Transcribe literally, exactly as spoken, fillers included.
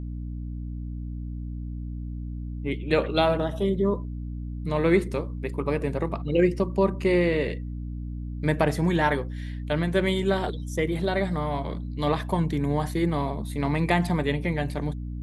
Y yo- la verdad es que yo no lo he visto, disculpa que te interrumpa, no lo he visto porque me pareció muy largo. Realmente a mí la- las series largas no, no las continúo así, no, si no me engancha me tienen que enganchar mucho.